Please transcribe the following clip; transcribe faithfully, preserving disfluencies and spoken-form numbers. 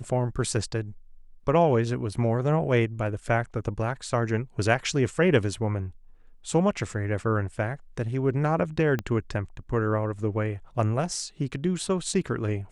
form persisted, but always it was more than outweighed by the fact that the black sergeant was actually afraid of his woman, so much afraid of her, in fact, that he would not have dared to attempt to put her out of the way unless he could do so secretly